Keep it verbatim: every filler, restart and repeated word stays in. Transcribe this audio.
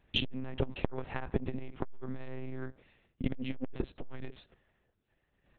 June, I don't care what happened in April or May or even June at this point. It's